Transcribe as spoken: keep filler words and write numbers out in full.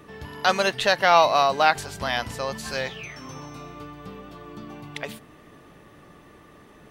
I'm gonna check out uh, Laxus Land, so let's see.